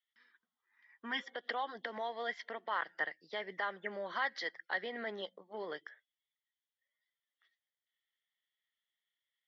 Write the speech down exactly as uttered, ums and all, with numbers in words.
Ми з Петром домовились про бартер. Я віддам йому гаджет, а він мені вулик.